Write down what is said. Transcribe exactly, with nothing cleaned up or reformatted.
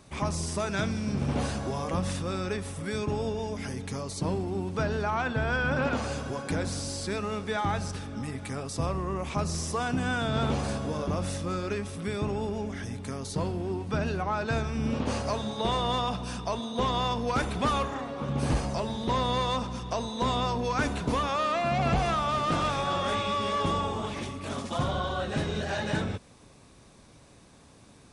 حصنا ورفرف بروحك صوب العلا وكسر بعزمك صرح الصنم ورفرف بروحك صوب العلم. الله الله أكبر الله الله أكبر.